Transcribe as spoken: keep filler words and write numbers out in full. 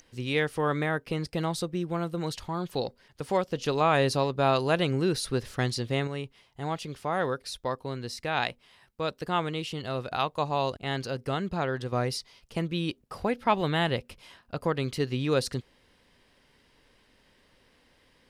The year for Americans can also be one of the most harmful. The fourth of July is all about letting loose with friends and family and watching fireworks sparkle in the sky. But the combination of alcohol and a gunpowder device can be quite problematic, according to the U S Con-